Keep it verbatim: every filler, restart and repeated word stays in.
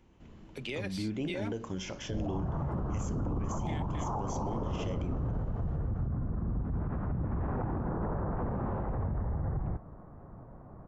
I guess. A building yeah. under construction loan has a progressive disbursement schedule.